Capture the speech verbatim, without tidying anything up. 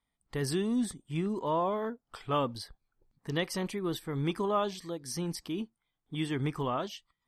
Tezuz, you are clubs. The next entry was from Mikolaj Legzinski, user Mikolaj.